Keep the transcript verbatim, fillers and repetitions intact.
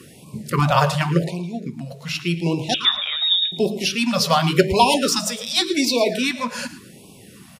Aber da hatte ich auch noch kein Jugendbuch geschrieben und ein Buch geschrieben, das war nie geplant, das hat sich irgendwie so ergeben.